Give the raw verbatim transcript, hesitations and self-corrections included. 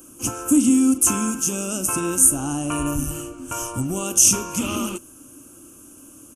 for you to just decide on what you're gonna